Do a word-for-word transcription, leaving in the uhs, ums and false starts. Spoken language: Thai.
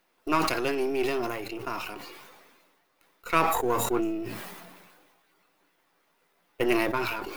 นอกจากเรื่องนี้มีเรื่องอะไรอีกหรือเปล่าครับครอบครัวคุณเป็นยังไงบ้างครับ